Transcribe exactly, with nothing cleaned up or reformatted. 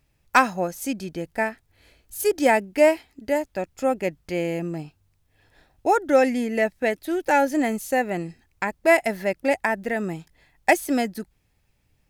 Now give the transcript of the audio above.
axɔ sidi ɖeka. Sidia ge ɖe tɔtrɔ geɖe me. Woɖoli le ƒe two thousand seven akpe eve kple adre me esime du